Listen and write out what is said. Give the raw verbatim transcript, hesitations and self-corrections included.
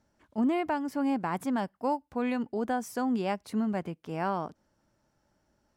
오늘 방송의 마지막 곡 볼륨 오더송 예약 주문 받을게요.